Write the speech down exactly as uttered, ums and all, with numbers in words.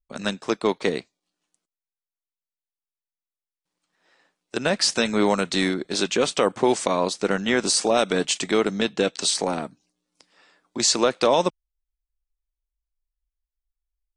and then click OK. The next thing we want to do is adjust our profiles that are near the slab edge to go to mid-depth of slab. We select all the